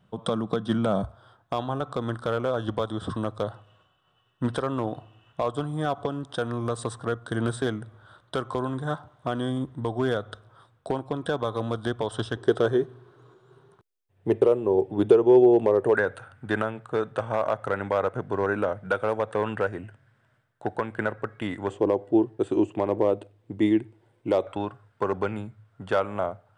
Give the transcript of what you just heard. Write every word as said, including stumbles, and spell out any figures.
तालुका जिल्हा आम्हाला कमेंट करायला अजिबात विसरू नका। मित्रांनो, अजूनही आपण चॅनलला सबस्क्राईब केले नसेल तर करून घ्या आणि बघूयात कोणकोणत्या भागामध्ये पावसाची शक्यता आहे। मित्रांनो, विदर्भ व मराठवाड्यात दिनांक दहा अकरा आणि बारा फेब्रुवारीला ढगाळ वातावरण राहील। कोकण किनारपट्टी व सोलापूर तसेच उस्मानाबाद, बीड, लातूर, परभणी, जालना,